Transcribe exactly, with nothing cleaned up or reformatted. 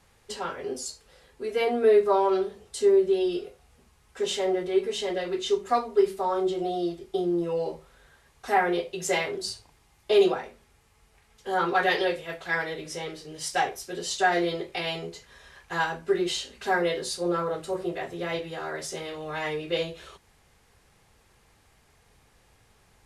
tones. We then move on to the crescendo decrescendo, which you'll probably find you need in your clarinet exams. Anyway, um, I don't know if you have clarinet exams in the States, but Australian and uh, British clarinetists will know what I'm talking about, the A B R S M or A M E B.